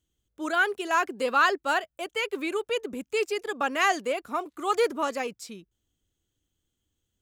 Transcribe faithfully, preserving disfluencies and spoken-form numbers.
पुरान किलाक देवाल पर एतेक विरूपित भित्तिचित्र बनायल देखि हम क्रोधित भऽ जाइत छी।